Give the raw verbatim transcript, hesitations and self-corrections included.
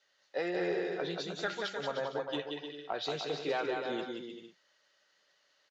É, a gente não se acostuma, né? Porque a gente é criado aqui